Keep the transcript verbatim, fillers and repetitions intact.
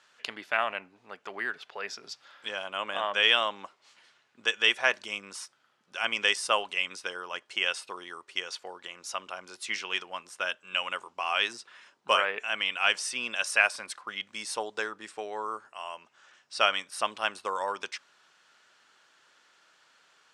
can be found in like the weirdest places. Yeah, I know, man. Um, they um, they, they've had games. I mean, they sell games there like P S three or P S four games. Sometimes it's usually the ones that no one ever buys. But right. I mean, I've seen Assassin's Creed be sold there before. Um, so I mean, sometimes there are the. Tr-